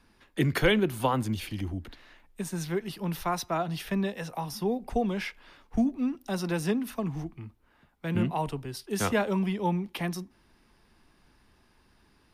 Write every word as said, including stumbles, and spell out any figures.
In Köln wird wahnsinnig viel gehupt. Es ist wirklich unfassbar und ich finde es auch so komisch. Hupen, also der Sinn von Hupen, wenn du hm. im Auto bist, ist ja. ja irgendwie um, kennst du